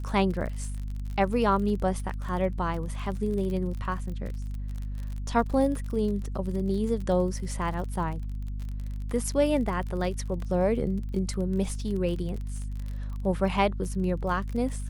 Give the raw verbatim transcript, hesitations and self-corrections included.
clangorous. Every omnibus that clattered by was heavily laden with passengers. Tarpaulins gleamed over the knees of those who sat outside. This way and that the lights were blurred in, into a misty radiance. Overhead was mere blackness,